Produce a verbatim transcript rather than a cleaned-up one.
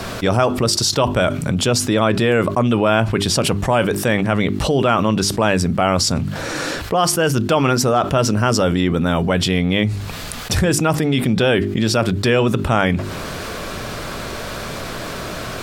You're helpless to stop it, and just the idea of underwear, which is such a private thing, having it pulled out and on display is embarrassing. Plus, there's the dominance that that person has over you when they are wedging you. There's nothing you can do. You just have to deal with the pain.